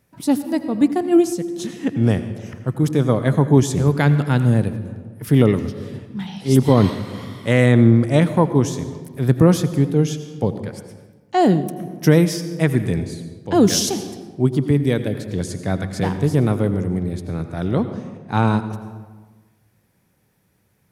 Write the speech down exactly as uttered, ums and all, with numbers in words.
Σε αυτή την εκπομπή κάνει research. Ναι. Ακούστε εδώ, έχω ακούσει. Εγώ κάνω άνω έρευνα. Φιλόλογος. Μάλιστα. Λοιπόν, ε, έχω ακούσει The Prosecutors Podcast. Oh. Trace Evidence Podcast. Oh, shit. Wikipedia, εντάξει, κλασικά τα ξέρετε, yeah. για να δω ημερομηνία στο ένα τ' άλλο. Uh,